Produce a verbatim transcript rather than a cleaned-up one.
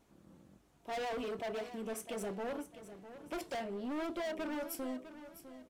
Положил поверх недоски забор, повторил эту операцию.